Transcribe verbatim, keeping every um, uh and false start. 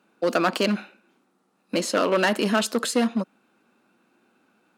muutamakin, missä on ollut näitä ihastuksia.